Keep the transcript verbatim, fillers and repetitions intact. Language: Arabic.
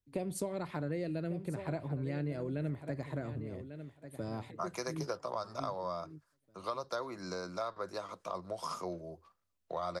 كام سعرة حرارية اللي انا ممكن احرقهم يعني، او اللي انا محتاج احرقهم يعني. مع فحتة كده كده طبعا، لا هو غلط قوي اللعبة دي حتى على المخ و... وعلى